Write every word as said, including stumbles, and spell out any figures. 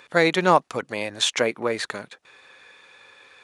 Pray do not put me in a strait waistcoat.